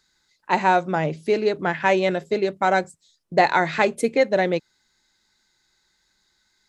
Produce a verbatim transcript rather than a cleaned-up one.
I have my affiliate, my high-end affiliate products that are high ticket that I make